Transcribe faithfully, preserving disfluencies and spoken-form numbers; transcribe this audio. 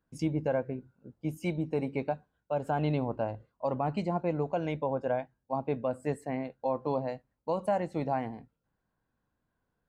किसी भी तरह की किसी भी तरीके का परेशानी नहीं होता है। और बाकी जहाँ पे लोकल नहीं पहुँच रहा है वहाँ पे बसेस हैं, ऑटो है, बहुत सारी सुविधाएं हैं।